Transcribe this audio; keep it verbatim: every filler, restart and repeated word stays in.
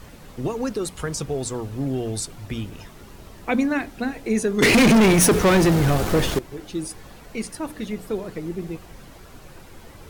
what would those principles or rules be? I mean, that that is a really surprisingly hard question, which is it's tough because you'd thought, okay, you've been doing